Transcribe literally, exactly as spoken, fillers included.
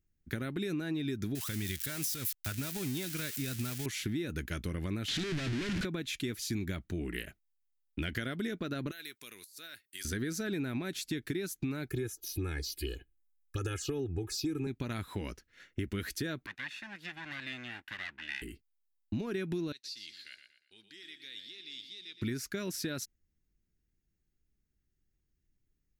корабле наняли двух американцев, одного негра и одного шведа, которого нашли в одном кабачке в Сингапуре. На корабле подобрали паруса и завязали на мачте крест-накрест снасти. Подошел буксирный пароход и, пыхтя, потащил его на линию кораблей. Море было тихо. У берега еле-еле плескался